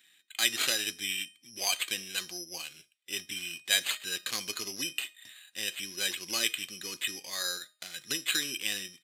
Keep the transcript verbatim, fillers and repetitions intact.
I decided to be Watchmen number one. It'd be, that's the comic book of the week. And if you guys would like, you can go to our uh, link tree and